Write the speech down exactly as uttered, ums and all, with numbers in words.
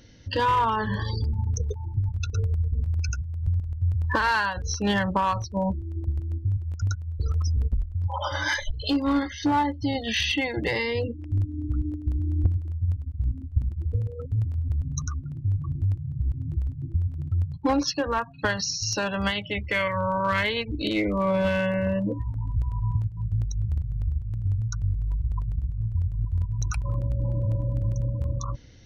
God. Ah, it's near impossible. You wanna fly through the chute, eh? Let's go left first, so to make it go right, you would...